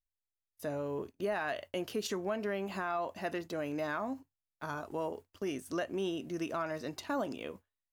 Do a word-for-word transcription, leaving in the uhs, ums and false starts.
So, yeah, in case you're wondering how Heather's doing now, uh, well, please let me do the honors in telling you